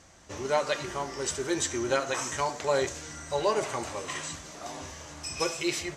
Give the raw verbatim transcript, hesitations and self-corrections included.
Without that you can't play Stravinsky, without that you can't play a lot of composers. But if you